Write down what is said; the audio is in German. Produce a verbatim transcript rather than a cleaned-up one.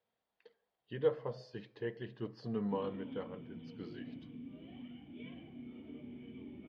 Jeder fasst sich täglich dutzende Mal mit der Hand ins Gesicht.